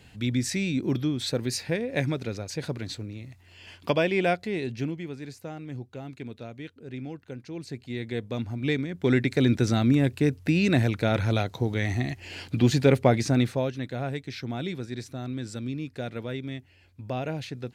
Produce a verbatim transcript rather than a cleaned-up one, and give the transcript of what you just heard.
BBC Urdu service है। अहमद रज़ा से खबरें सुनिए। कबायली इलाके जनूबी वज़ीरिस्तान में हुक्काम के मुताबिक रिमोट कंट्रोल से किए गए बम हमले में पॉलिटिकल इंतज़ामिया के तीन अहलकार हलाक हो गए हैं। दूसरी तरफ पाकिस्तानी फ़ौज ने कहा है कि शुमाली वज़ीरिस्तान में ज़मीनी कार्रवाई में बारह शिद्दत